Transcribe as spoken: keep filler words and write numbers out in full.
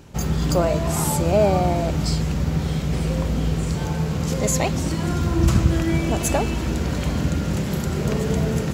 Good sit. This way. Let's go.